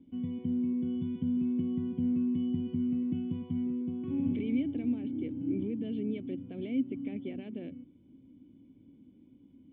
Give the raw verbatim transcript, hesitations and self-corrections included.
Привет, ромашки! Вы даже не представляете, как я рада...